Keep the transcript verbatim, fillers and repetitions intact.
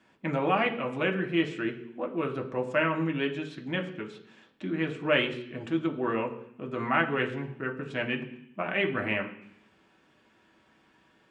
In the light of later history, what was the profound religious significance to his race and to the world of the migration represented by Abraham?